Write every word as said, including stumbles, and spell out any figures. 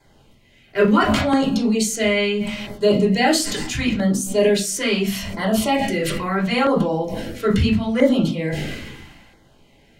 At what point do we say that the best treatments that are safe and effective are available for people living here?